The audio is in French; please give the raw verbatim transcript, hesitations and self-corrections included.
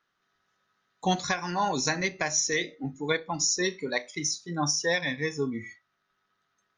Contrairement aux années passées, on pourrait penser que la crise financière est résolue.